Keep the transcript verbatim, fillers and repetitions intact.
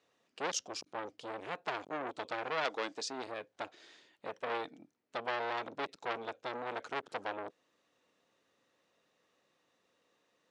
keskuspankkien hätähuuto tai reagointi siihen, että, että ei tavallaan bitcoinille tai muille kryptovaluutille